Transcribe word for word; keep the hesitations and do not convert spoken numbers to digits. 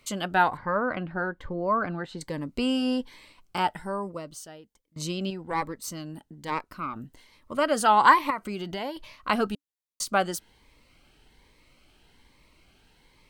about her and her tour and where she's going to be at her website, jeannie robertson dot com. Well, that is all I have for you today. I hope you by this